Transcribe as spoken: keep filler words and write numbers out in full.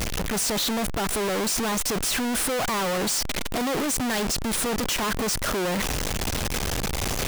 The procession of buffaloes lasted three full hours, and it was night before the track was clear.